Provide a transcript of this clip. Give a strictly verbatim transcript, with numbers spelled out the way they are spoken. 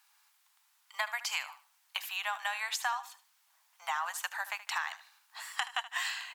Number two, if you don't know yourself, now is the perfect time.